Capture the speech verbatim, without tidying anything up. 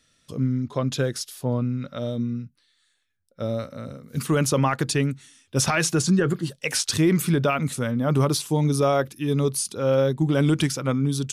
im Kontext von ähm, äh, Influencer-Marketing. Das heißt, das sind ja wirklich extrem viele Datenquellen. Ja? Du hattest vorhin gesagt, ihr nutzt äh, Google Analytics, Analyse,